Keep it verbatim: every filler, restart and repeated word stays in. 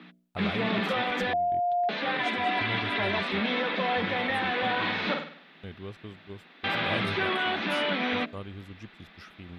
allein in Beziehung lebt. Nee, du hast, du hast, du hast einen Satz gerade hier so Gypsies beschrieben.